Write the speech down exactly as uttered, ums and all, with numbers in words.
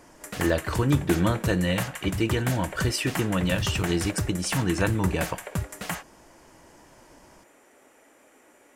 La chronique de Muntaner est également un précieux témoignage sur les expéditions des Almogaves.